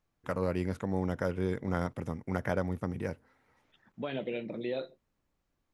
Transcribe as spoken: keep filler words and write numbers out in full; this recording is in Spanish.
Ricardo Darín es como una, calle, una, perdón, una cara muy familiar. Bueno, pero en realidad